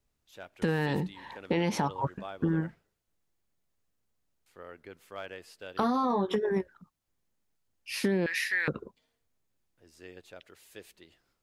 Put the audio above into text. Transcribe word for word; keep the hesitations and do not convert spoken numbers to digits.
对，有点小口水。嗯，哦，就是那个，是是，